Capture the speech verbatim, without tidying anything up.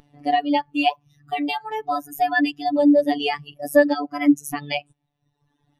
करावी लागतेय. खड्ड्यामुळे बस सेवा देखील बंद झाली आहे असं गावकऱ्यांचं सांगणं आहे.